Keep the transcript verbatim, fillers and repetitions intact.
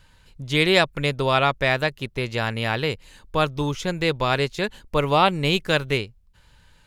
जेह्ड़े अपने द्वारा पैदा कीते जाने आह्‌ले प्रदूशण दे बारे च परवाह् नेईं करदे।